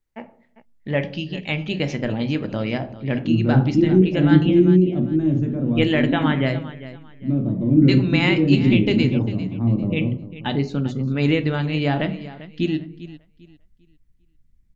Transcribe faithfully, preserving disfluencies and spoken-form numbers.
लड़की की एंट्री कैसे करवाएं ये बताओ यार, लड़की की वापिस तो लड़की एंट्री करवानी है अपना ऐसे या करवाते लड़का वहां जाए। हैं। मैं बताता हूँ, देखो मैं लड़की की एक एंट्री हिंट दे कैसे देता हूँ, हाँ हूँ, बताओ। हिंट। अरे सुनो सुनो, मेरे दिमाग में ये आ रहा है कि